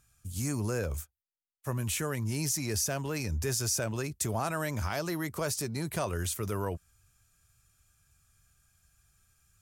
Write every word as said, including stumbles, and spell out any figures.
you live. From ensuring easy assembly and disassembly to honoring highly requested new colors for the